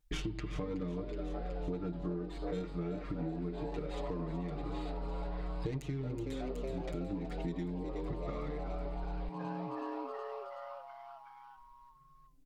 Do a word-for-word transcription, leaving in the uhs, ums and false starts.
to find out whether it works as well for you as it does for many others. Thank you, and until the next video, goodbye.